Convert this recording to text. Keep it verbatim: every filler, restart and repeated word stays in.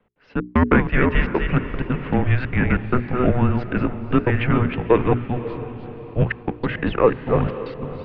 Several activities are planned for music and performance as a cultural workshop is right.